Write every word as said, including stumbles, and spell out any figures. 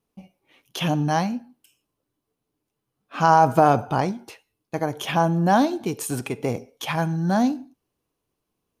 can I have a bite? だから can I で続けて can I